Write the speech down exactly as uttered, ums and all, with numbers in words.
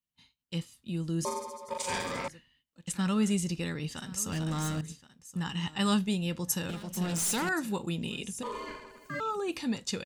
if you lose, it's not always easy to get a refund. So I love not, ha- I love being able to reserve what we need, but fully commit to it.